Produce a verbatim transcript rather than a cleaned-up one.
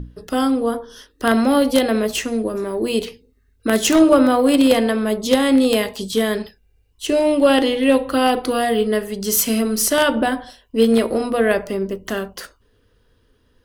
pangwa pamoja na machungwa mawili. Machungwa mawili yana majani ya kijani. Chungwa lililokatwa lina vijisehemu saba vyenye umbo la pembe tatu.